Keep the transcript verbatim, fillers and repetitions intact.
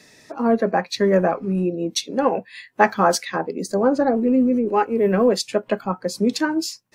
are the bacteria that we need to know that cause cavities. The ones that I really, really want you to know is Streptococcus mutans,